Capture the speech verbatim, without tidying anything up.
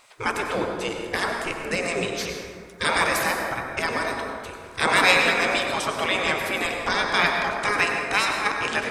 ma di tutti, anche dei nemici. Amare sempre e amare tutti. Amare il nemico, sottolinea infine il Papa,